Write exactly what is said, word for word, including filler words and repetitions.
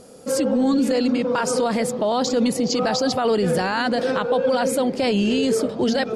Segundos ele me passou a resposta, eu me senti bastante valorizada, a população quer isso, os deputados